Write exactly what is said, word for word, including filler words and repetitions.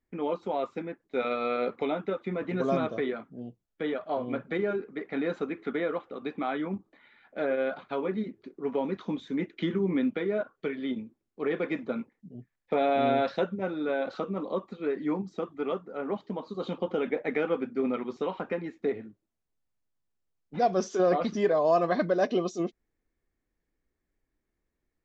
وارسو عاصمة آه، بولندا، في مدينة اسمها بولندا. بيا. مم. بيا اه م- مم. بيا بي- كان ليا صديق في بيا، رحت قضيت معاه يوم. آه، حوالي أربعمائة خمسمائة كيلو من بيا برلين، قريبة جدا. مم. مم. فخدنا ال... خدنا القطر يوم صد رد. انا رحت مخصوص عشان خاطر أج- اجرب الدونر، وبصراحة كان يستاهل. لا بس معرفش. كتير، أو انا بحب الاكل بس مش